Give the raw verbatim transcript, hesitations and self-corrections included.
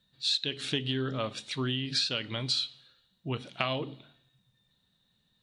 stick figure of three segments without